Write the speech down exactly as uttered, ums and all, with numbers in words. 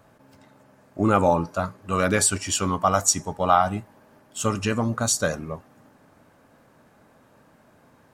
Una volta, dove adesso ci sono palazzi popolari, sorgeva un castello.